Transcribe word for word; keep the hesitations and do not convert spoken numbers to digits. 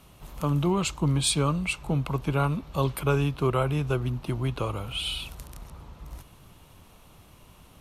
Ambdues comissions compartiran el crèdit horari de vint-i-vuit hores.